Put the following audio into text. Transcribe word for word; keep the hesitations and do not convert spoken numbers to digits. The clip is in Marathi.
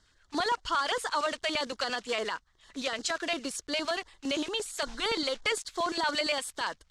मला फारच आवडतं या दुकानात यायला. यांच्याकडे डिस्प्लेवर नेहमी सगळे लेटेस्ट फोन लावलेले असतात.